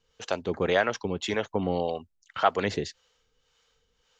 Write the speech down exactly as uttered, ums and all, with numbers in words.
tanto coreanos como chinos como japoneses.